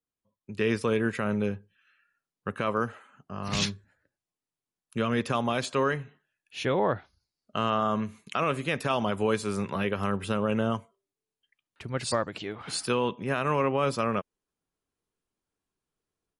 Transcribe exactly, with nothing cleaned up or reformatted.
days later trying to recover. Um, you want me to tell my story? Sure. Um, I don't know if you can't tell, my voice isn't like one hundred percent right now. Too much barbecue. Still, yeah, I don't know what it was. I don't know.